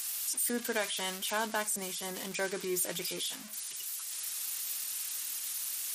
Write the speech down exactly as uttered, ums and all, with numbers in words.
food production, child vaccination, and drug abuse education.